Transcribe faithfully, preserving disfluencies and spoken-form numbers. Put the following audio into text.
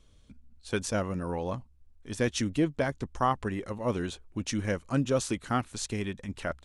said Savonarola, is that you give back the property of others which you have unjustly confiscated and kept.